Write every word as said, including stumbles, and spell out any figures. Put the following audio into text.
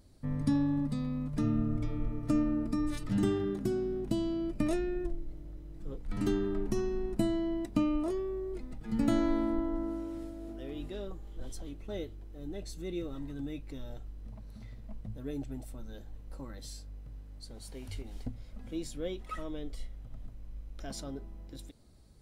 That's how you play it. Uh, next video I'm gonna make uh, arrangement for the chorus, so stay tuned. Please rate, comment, pass on this video.